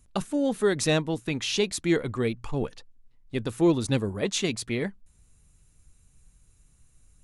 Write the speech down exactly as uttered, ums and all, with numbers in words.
A fool, for example, thinks Shakespeare a great poet, yet the fool has never read Shakespeare.